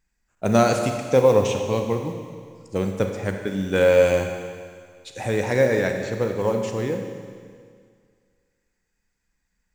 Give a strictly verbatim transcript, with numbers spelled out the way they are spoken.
انا في كتاب ارشحه لك برضو، لو انت بتحب ال هي حاجه يعني شبه الجرائم شويه.